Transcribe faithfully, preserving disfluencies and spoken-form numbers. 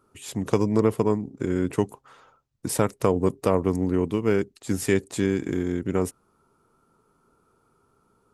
Şimdi kadınlara falan e, çok sert davra- davranılıyordu ve cinsiyetçi e, biraz